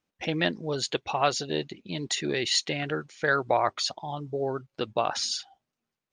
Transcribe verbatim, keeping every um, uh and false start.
Payment was deposited into a standard farebox on board the bus.